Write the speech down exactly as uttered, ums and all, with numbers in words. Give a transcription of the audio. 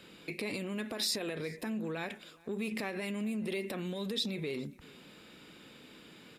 en una parcel·la rectangular ubicada en un indret amb molt desnivell.